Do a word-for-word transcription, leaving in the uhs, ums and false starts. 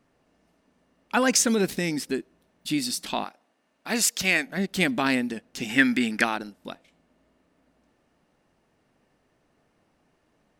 I like some of the things that Jesus taught. I just can't, I can't buy into to him being God in the flesh.